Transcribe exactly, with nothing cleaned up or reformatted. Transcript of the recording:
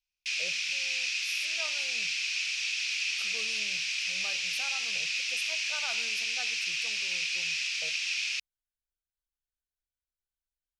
없으면은 그거는 정말 '이 사람은 어떻게 살까?'라는 생각이 들 정도로 좀 없